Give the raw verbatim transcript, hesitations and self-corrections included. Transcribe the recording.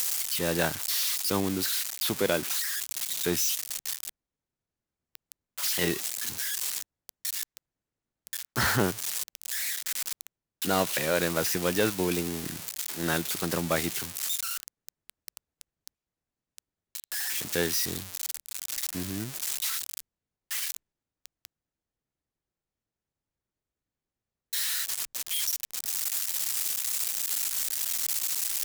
Sí, allá son mundos súper altos. Entonces, eh, no, peor, en básquetbol ya es bullying un alto contra un bajito. Entonces, sí. Ujú.